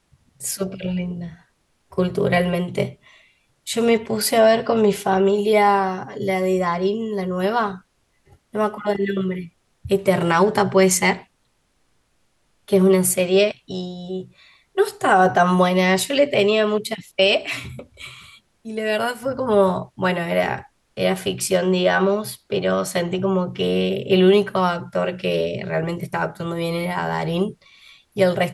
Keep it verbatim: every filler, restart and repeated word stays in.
súper linda, culturalmente. Yo me puse a ver con mi familia la de Darín, la nueva, no me acuerdo el nombre, Eternauta puede ser, que es una serie y no estaba tan buena, yo le tenía mucha fe y la verdad fue como, bueno, era, era ficción, digamos, pero sentí como que el único actor que realmente estaba actuando bien era Darín y el resto